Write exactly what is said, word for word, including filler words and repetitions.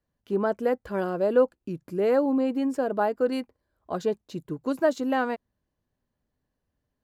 सिक्किमांतले थळावे लोक इतले उमेदीन सरबाय करीत अशें चिंतूंकुच नाशिल्लें हावें.